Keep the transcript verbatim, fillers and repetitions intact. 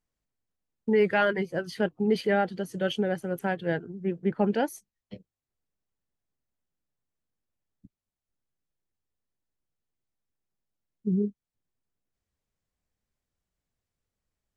Nee, gar nicht. Also ich hatte nicht erwartet, dass die Deutschen da besser bezahlt werden. Wie, wie kommt das? Mhm.